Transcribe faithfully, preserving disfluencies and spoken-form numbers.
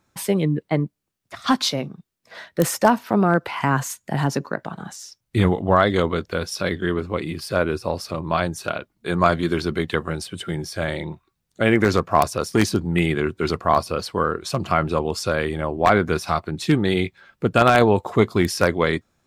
and, and touching the stuff from our past that has a grip on us. You know, where I go with this, I agree with what you said, is also a mindset. In my view, there's a big difference between saying, I think there's a process, at least with me, there, there's a process where sometimes I will say, you know, why did this happen to me? But then I will quickly segue